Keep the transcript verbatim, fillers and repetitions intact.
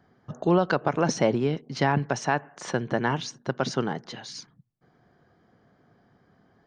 Calcula que per la sèrie ja han passat centenars de personatges.